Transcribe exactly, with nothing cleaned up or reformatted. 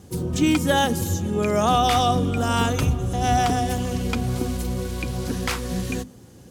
Jesus, you are all I have.